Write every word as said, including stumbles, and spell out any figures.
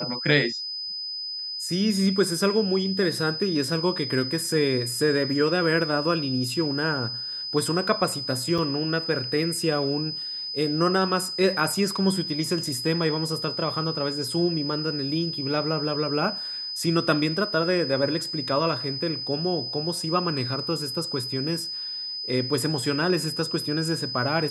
¿no crees? Sí, sí, sí, pues es algo muy interesante y es algo que creo que se, se debió de haber dado al inicio una, pues una capacitación, ¿no? Una advertencia, un, eh, no nada más, eh, así es como se utiliza el sistema y vamos a estar trabajando a través de Zoom y mandan el link y bla, bla, bla, bla, bla, sino también tratar de, de haberle explicado a la gente el cómo, cómo se iba a manejar todas estas cuestiones, eh, pues emocionales, estas cuestiones de separar.